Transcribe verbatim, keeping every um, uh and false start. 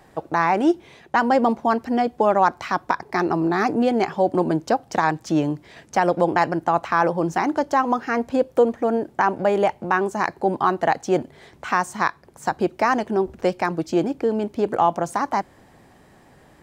tục đài ní đam mê bầm phòn phân này bùa rọt thả bạ can ẩm ná miên nẹt hộp nộp mình chốc tràn chiềng trà lục bồng đại bần tò thà lục hồn sáng có trang bằng hai phiệp tôn phun đam bay lẹ băng dạ cùng on tρα chiên thà dạ sạp phiệp cáในขนมประเทศกัมพูชีนี่คือมินphiệp lòประสาท